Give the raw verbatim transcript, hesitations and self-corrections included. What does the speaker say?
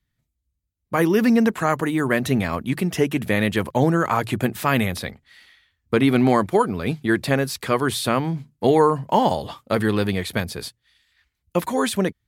By living in the property you're renting out, you can take advantage of owner-occupant financing. But even more importantly, your tenants cover some or all of your living expenses. Of course, when it